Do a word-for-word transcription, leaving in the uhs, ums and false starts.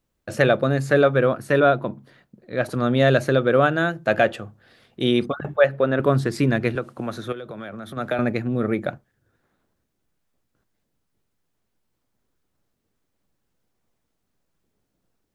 selva, pones selva, pero, selva, con- gastronomía de la selva peruana, tacacho. Y puedes, puedes poner con cecina, que es lo, como se suele comer, ¿no? Es una carne que es muy rica.